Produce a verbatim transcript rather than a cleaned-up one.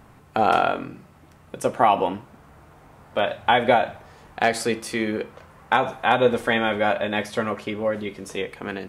um, it's a problem. But I've got actually two, out, out of the frame I've got an external keyboard. You can see it coming in.